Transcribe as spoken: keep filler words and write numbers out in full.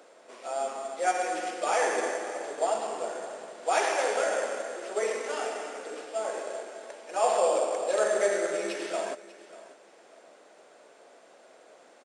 Um, you have to inspire them to want to learn. Why should I learn? It's a waste of time. You have to inspire them. And also, never forget to repeat yourself.